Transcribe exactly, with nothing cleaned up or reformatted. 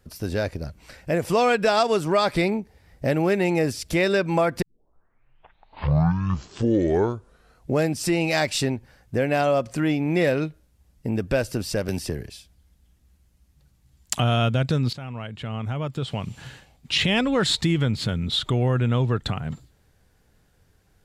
It's the jacket on. And Florida was rocking and winning as Caleb Martin. Four. When seeing action, they're now up three nil in the best of seven series. Uh, that doesn't sound right, John. How about this one? Chandler Stevenson scored in overtime.